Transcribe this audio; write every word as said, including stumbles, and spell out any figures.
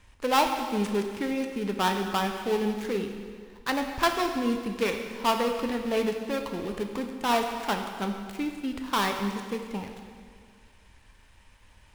The life of these was curiously divided by a fallen tree, and it puzzled me to guess how they could have laid a circle with a good-sized trunk some two feet high intersecting it.